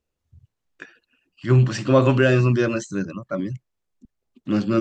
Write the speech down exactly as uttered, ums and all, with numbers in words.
Y como, pues sí, como va a cumplir años un viernes trece, ¿no? También. No es, no,